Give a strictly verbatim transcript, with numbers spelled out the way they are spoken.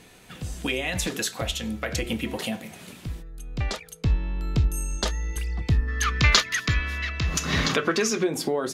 We answered this question by taking people camping. The participants wore